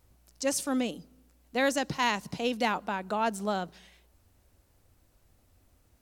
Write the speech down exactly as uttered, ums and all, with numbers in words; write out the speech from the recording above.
Just for me. There's a path paved out by God's love.